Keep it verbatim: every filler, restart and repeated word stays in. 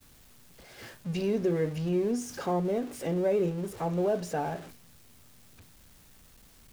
View the reviews, comments, and ratings on the website.